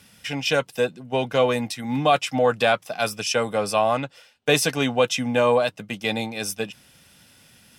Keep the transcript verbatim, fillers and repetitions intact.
relationship that will go into much more depth as the show goes on. Basically, what you know at the beginning is that